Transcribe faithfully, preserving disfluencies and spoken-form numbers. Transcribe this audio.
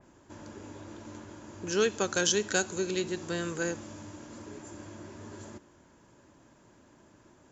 джой покажи как выглядит бмв